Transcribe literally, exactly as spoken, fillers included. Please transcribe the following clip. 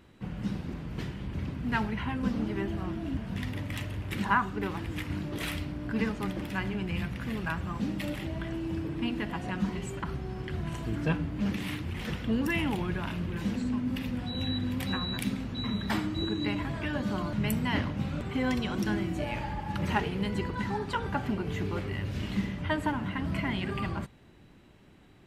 나 우리 할머니 집에서 다 안 그려봤어. 그려서 나중에 내가 크고 나서 페인트 다시 한번 했어. 진짜? 응. 동생이 오히려 안 그려줬어. 나는 그때 학교에서 맨날 표현이 어떤지 잘 있는지 그 평점 같은 거 주거든. 한 사람 한 칸 이렇게 막